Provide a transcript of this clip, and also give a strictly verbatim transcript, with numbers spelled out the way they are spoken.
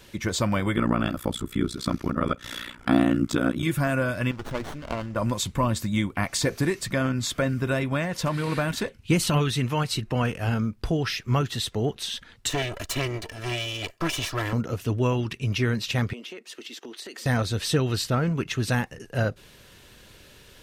At some way, we're going to run out of fossil fuels at some point or other. And uh, you've had a, an invitation, and I'm not surprised that you accepted it, to go and spend the day where? Tell me all about it. Yes, I was invited by um, Porsche Motorsports to attend the British round of the World Endurance Championships, which is called Six Hours of Silverstone, which was at... Uh,